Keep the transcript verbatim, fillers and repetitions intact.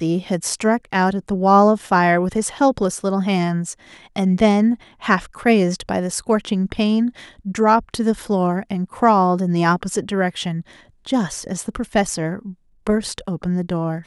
Dorothy had struck out at the wall of fire with his helpless little hands, and then, half crazed by the scorching pain, dropped to the floor and crawled in the opposite direction, just as the professor burst open the door.